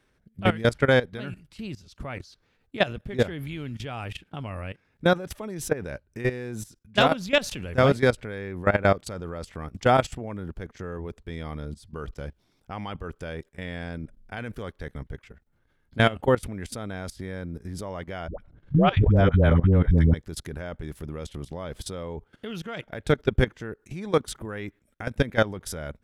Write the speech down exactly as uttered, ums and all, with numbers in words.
Right. Yesterday at dinner? Man, Jesus Christ. Yeah, the picture yeah. of you and Josh. I'm all right. Now, that's funny to say that. Is Josh, That was yesterday, That right? was yesterday, right outside the restaurant. Josh wanted a picture with me on his birthday, on my birthday, and I didn't feel like taking a picture. Now, of course, when your son asks you, and he's all I got, right? Without a doubt, I'm going to do anything to make this kid happy for the rest of his life. So it was great. I took the picture. He looks great. I think I look sad.